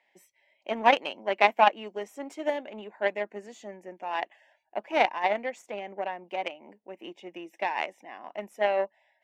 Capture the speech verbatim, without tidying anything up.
enlightening. Like, I thought you listened to them and you heard their positions and thought, okay, I understand what I'm getting with each of these guys now. And so